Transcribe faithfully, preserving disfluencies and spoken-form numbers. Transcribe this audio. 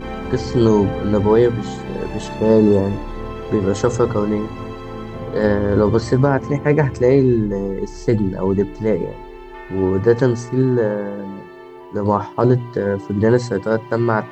قصة إنه النبوية مش مش خيال يعني، بيبقى شفرة كونية. آه لو بصيت بقى هتلاقي حاجة، هتلاقي ال- السجن أو الابتلاء يعني. وده تمثيل آه لمرحلة آه فقدان السيطرة التامة على